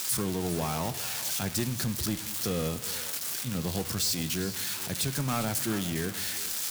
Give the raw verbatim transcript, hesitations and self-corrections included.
for a little while. I didn't complete the, you know, the whole procedure. I took him out after a year.